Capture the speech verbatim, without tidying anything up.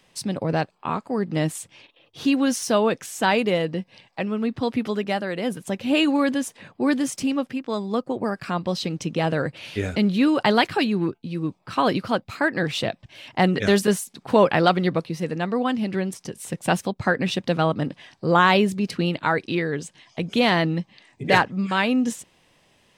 or that awkwardness, he was so excited. And when we pull people together, it is, it's like, hey, we're this, we're this team of people and look what we're accomplishing together. Yeah. And you, I like how you, you call it, you call it partnership. And yeah. there's this quote I love in your book. You say the number one hindrance to successful partnership development lies between our ears. Again, yeah. that mindset